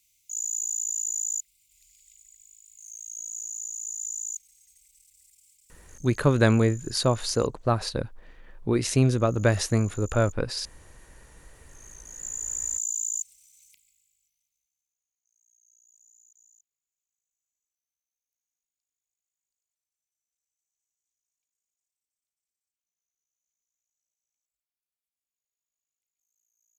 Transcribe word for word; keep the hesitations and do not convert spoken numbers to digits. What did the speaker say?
We cover them with soft silk plaster, which seems about the best thing for the purpose.